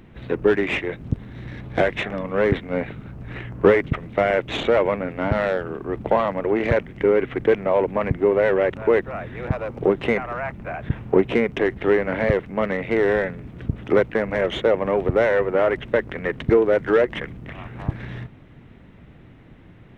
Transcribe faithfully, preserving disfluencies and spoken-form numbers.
the British uh, action on raising the rate from five to seven, and our requirement, we had to do it. If we didn't, all the money to go there right That's quick. Right. You had to we can't, counteract that. We can't take three and a half money here and let them have seven over there without expecting it to go that direction.